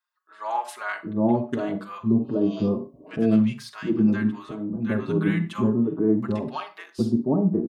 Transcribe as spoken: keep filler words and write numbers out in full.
Raw flat Raw looked like flats a look like a home within a home week's time, within and a that week's was a time, and that that was a was a great that job. was a great But the job. point But is, the point is,